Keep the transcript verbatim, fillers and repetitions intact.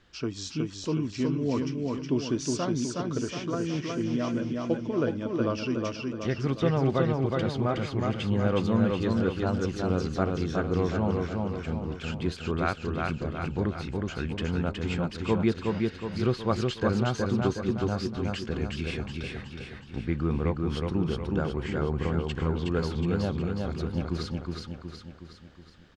Sześć z nich to ludzie młodzi, którzy sami określają się mianem pokolenia dla życia. Jak zwrócono uwagę podczas Marszu Dzieci Nienarodzonych, jest we Francji coraz bardziej zagrożony. W ciągu trzydziestu lat liczba aborcji w przeliczeniu na tysiąc kobiet wzrosła z czternastu do piętnastu i czterdziestu. W ubiegłym roku z trudem udało się obronić klauzulę sumienia dla pracowników.